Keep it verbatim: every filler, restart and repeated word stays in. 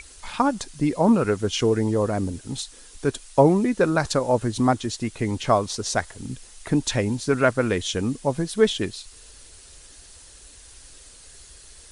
had the honour of assuring your eminence that only the letter of His Majesty King Charles the Second contains the revelation of his wishes.